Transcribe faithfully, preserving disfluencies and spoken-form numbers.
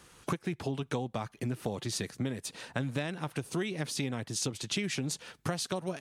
quickly pulled a goal back in the forty-sixth minute. And then, after three F C United substitutions, Prescott were